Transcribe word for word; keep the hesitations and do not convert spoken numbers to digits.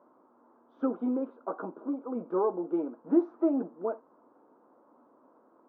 So he makes a completely durable game. This thing went...